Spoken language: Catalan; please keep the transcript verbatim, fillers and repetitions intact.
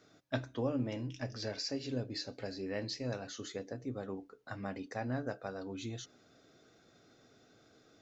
Actualment exerceix la vicepresidència de la Societat Iberoamericana de Pedagogia Social.